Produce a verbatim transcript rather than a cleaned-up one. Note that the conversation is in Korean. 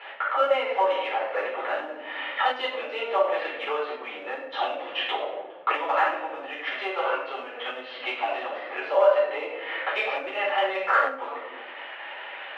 큰 에서 얘기했다기보다는 현재 문재인 정부에서 이루어지고 있는 정부 주도 그리고 많은 부분들을 규제에서 방점을 두는 식의 경제 정책들을 써왔을 때 그게 국민의 삶의 큰 부분